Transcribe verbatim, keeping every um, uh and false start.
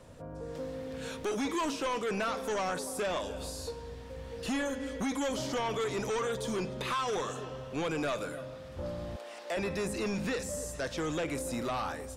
But we grow stronger not for ourselves. Here, we grow stronger in order to empower one another. And it is in this that your legacy lies.